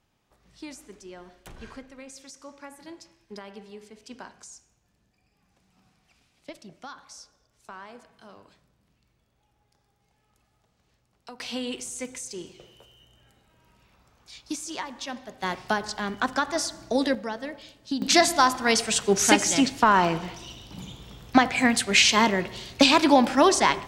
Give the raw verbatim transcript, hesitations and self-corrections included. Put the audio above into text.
Here's the deal. You quit the race for school president, and I give you fifty bucks. Fifty bucks? Five oh. Okay, sixty. You see, I'd jump at that, but um, I've got this older brother. He just lost the race for school president. sixty-five. My parents were shattered. They had to go on Prozac.